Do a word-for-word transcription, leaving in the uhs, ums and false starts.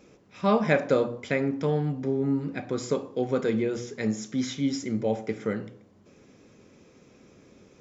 How have the plankton bloom episodes over the years and species evolved different?